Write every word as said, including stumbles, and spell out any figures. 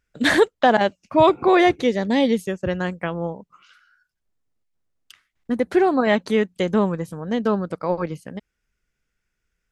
だったら高校野球じゃないですよ、それなんかもう。だってプロの野球ってドームですもんね。ドームとか多いですよね。